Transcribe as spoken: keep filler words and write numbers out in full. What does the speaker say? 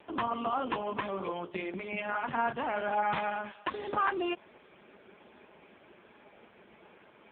ọlọ́run mi rò tèmi á dára.